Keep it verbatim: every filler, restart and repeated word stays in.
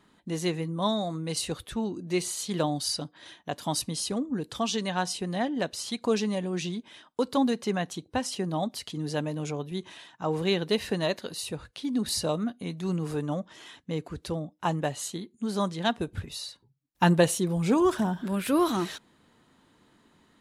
des événements, mais surtout des silences. La transmission, le transgénérationnel, la psychogénéalogie, autant de thématiques passionnantes qui nous amènent aujourd'hui à ouvrir des fenêtres sur qui nous sommes et d'où nous venons. Mais écoutons Anne Bassi nous en dire un peu plus. Anne Bassi, bonjour. Bonjour.